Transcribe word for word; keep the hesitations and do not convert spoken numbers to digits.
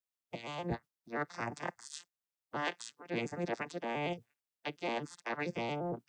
in your context. What we're doing something different today against everything